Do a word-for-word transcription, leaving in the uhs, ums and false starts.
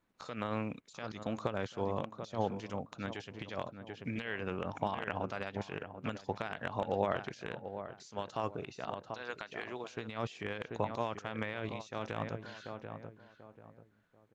可能像理工科来说，像我们这种可能就是比较可能就是 nerd 的文化，然后大家就是闷头干，然后偶尔就是偶尔 small talk 一下。但是感觉如果是你要学广告、传媒啊、营销这样的，营销这样的，营销这样的。